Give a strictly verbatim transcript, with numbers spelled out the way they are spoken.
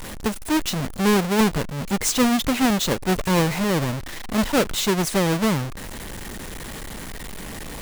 the fortunate Lord Warburton exchanged a handshake with our heroine, and hoped she was very well.